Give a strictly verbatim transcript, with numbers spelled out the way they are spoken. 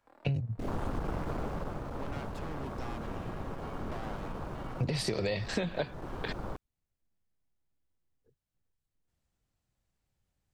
ですよね。